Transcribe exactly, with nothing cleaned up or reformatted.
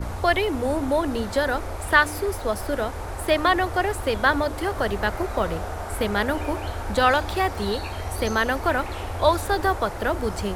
ପରେ ମୁଁ ମୋ ନିଜର ଶାଶୁ ଶ୍ୱଶୁର ସେମାନଙ୍କର ସେବା ମଧ୍ୟ କରିବାକୁ ପଡ଼େ। ସେମାନଙ୍କୁ ଜଳଖିଆ ଦିଏ, ସେମାନଙ୍କର ଔଷଧପତ୍ର ବୁଝେ।